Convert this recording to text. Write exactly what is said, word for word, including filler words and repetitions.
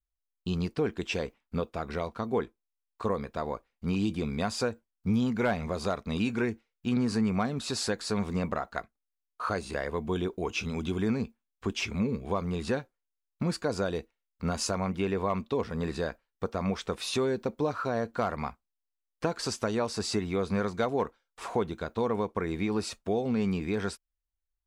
И не только чай, но также алкоголь. Кроме того, не едим мясо, не играем в азартные игры и не занимаемся сексом вне брака. Хозяева были очень удивлены. Почему? Вам нельзя? Мы сказали, на самом деле вам тоже нельзя, потому что все это плохая карма. Так состоялся серьезный разговор, в ходе которого проявилось полное невежество